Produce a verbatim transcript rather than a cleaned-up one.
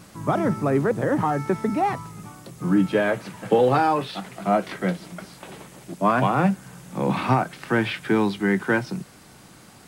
Butter flavored, they're hard to forget. Rejects. Full house. Hot Crescents. Why? Why? Oh, hot, fresh Pillsbury Crescent.